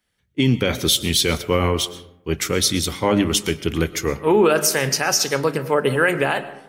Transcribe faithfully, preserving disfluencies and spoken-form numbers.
in Bathurst, New South Wales, where Tracy is a highly respected lecturer. Oh, that's fantastic. I'm looking forward to hearing that.